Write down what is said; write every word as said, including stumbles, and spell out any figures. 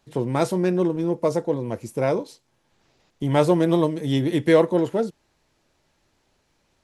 pues más o menos lo mismo pasa con los magistrados y más o menos lo, y, y peor con los jueces.